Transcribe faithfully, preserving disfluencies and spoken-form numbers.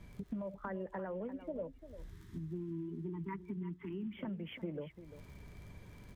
לסמוך על, על ההורים שלו ולדעת שהם נמצאים שם בשבילו.